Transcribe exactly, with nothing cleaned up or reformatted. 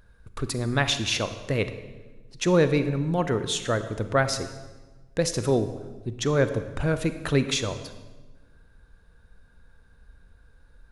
putting a mashie shot dead, the joy of even a moderate stroke with a brassy, best of all, the joy of the perfect cleek shot.